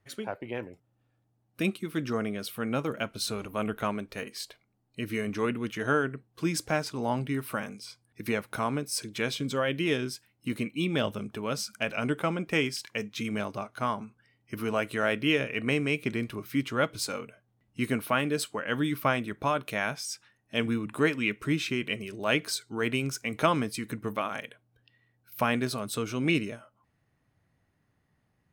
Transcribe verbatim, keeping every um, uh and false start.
next week. Happy gaming. Thank you for joining us for another episode of Undercommon Taste. If you enjoyed what you heard, please pass it along to your friends. If you have comments, suggestions, or ideas, you can email them to us at undercommontaste at gmail dot com. If we like your idea, it may make it into a future episode. You can find us wherever you find your podcasts, and we would greatly appreciate any likes, ratings, and comments you could provide. Find us on social media.